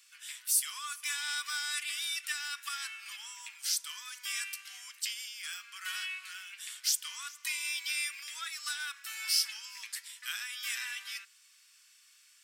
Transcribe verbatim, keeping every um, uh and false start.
Все говорит об одном, что нет пути обратно, что ты не мой лопушок, а я не...